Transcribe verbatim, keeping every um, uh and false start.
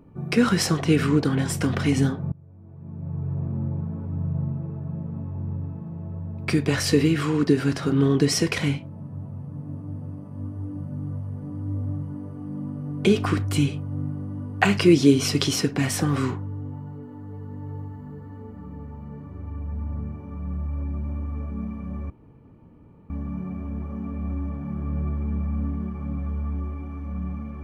Que ressentez-vous dans l'instant présent? Que percevez-vous de votre monde secret? Écoutez, accueillez ce qui se passe en vous.